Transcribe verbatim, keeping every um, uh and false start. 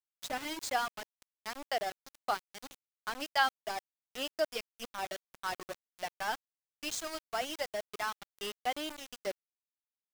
ಶಹನ್ಶಾ ಮತ್ತು ನಂತರ ತೂಫಾನ್‌ನಲ್ಲಿ ಅಮಿತಾಬ್ ರಾಜ್ ಏಕವ್ಯಕ್ತಿ ಹಾಡನ್ನು ಹಾಡುವ ಮೂಲಕ ಕಿಶೋರ್ ವೈರದ ವಿರಾಮಕ್ಕೆ ಕರೆ ನೀಡಿದರು.